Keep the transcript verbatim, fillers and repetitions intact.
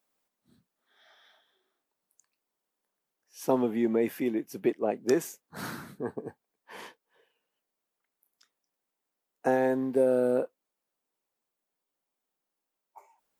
Some of you may feel it's a bit like this. And uh,